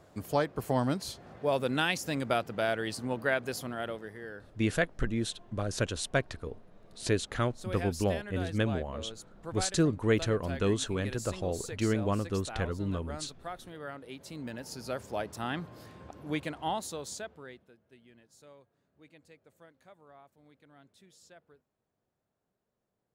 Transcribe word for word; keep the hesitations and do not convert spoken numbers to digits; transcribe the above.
And flight performance. Well, the nice thing about the batteries, and we'll grab this one right over here. The effect produced by such a spectacle, says Count so de Vaublanc in his memoirs, was still greater on those who entered the hall during one of those terrible moments. Approximately around eighteen minutes is our flight time. We can also separate the, the units, so we can take the front cover off and we can run two separate